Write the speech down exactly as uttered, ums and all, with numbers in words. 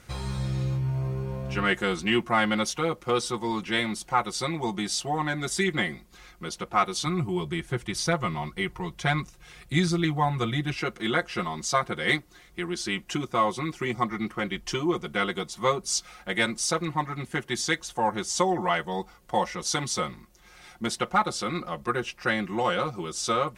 Jamaica's new Prime Minister, Percival James Patterson, will be sworn in this evening. Mister Patterson, who will be fifty-seven on April tenth, easily won the leadership election on Saturday. He received two thousand three hundred twenty-two of the delegates' votes against seven hundred fifty-six for his sole rival, Portia Simpson. Mister Patterson, a British-trained lawyer who has served